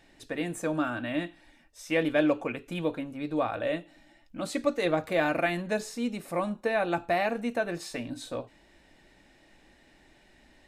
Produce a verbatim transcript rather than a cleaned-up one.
esperienze umane, sia a livello collettivo che individuale, non si poteva che arrendersi di fronte alla perdita del senso.